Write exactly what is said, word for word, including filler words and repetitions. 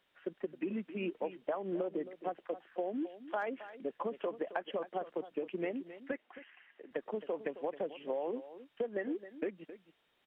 acceptability of downloaded passport forms. Five, the cost of the actual passport document. Six, the cost of the voter's roll. Seven, registration